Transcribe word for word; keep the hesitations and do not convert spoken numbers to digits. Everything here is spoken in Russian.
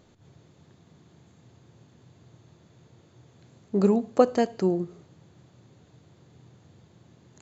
группа тату